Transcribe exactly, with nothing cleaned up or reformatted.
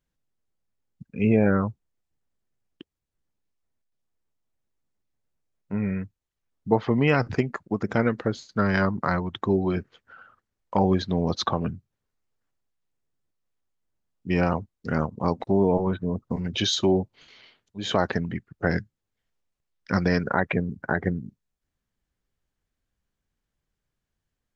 Yeah. Mm. But for me, I think with the kind of person I am, I would go with always know what's coming. Yeah, yeah. I'll go always know what's coming, just so just so I can be prepared. And then I can I can